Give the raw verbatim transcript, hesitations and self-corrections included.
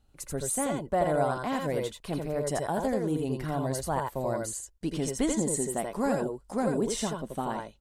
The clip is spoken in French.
percent better on average compared to other leading commerce platforms, because businesses that grow, grow with Shopify.